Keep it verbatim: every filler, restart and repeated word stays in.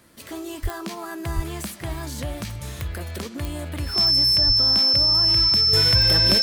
Никому она не скажет, как трудно ей приходится порой.